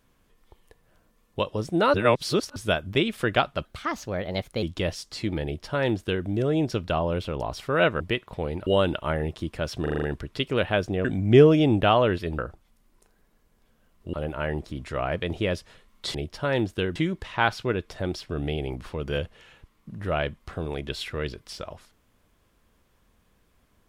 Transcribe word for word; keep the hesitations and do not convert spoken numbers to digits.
What was not was that they forgot the password, and if they guessed too many times, their millions of dollars are lost forever. Bitcoin, one IronKey customer in particular, has nearly a million dollars in her on an IronKey drive, and he has too many times. There are two password attempts remaining before the drive permanently destroys itself.